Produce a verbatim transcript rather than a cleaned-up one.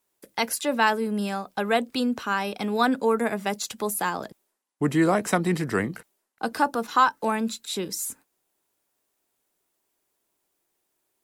extra value meal, a red bean pie, and one order of vegetable salad. Would you like something to drink? A cup of hot orange juice.